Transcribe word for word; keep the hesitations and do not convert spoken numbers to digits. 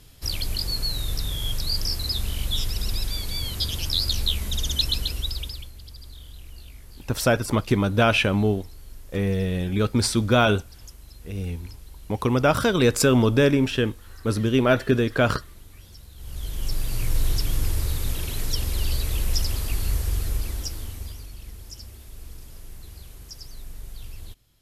תפסה את עצמה כמדע שאמור אה, להיות מסוגל, אה, כמו כל מדע אחר, לייצר מודלים שמסבירים עד כדי כך